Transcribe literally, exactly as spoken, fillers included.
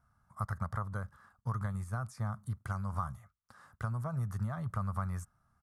a tak naprawdę organizacja i planowanie. Planowanie dnia i planowanie